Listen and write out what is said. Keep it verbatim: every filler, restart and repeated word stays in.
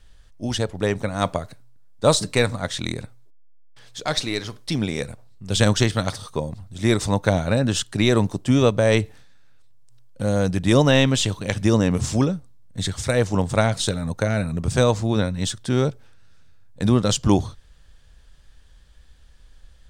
hoe ze het probleem kan aanpakken. Dat is de kern van actieleren. Dus actieleren is ook teamleren. Daar zijn we ook steeds meer achter gekomen. Dus leren van elkaar. Hè? Dus creëren een cultuur waarbij uh, de deelnemers zich ook echt deelnemer voelen. En zich vrij voelen om vragen te stellen aan elkaar en aan de bevelvoerder en aan de instructeur. En doen het als ploeg.